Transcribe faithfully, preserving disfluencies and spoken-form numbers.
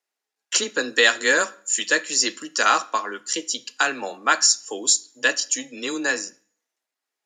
Kippenberger fut accusé plus tard par le critique allemand Max Faust d'attitude néo-nazie.